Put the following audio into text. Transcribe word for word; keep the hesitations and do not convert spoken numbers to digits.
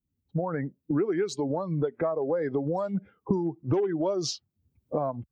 morning really is the one that got away, the one who, though he was um,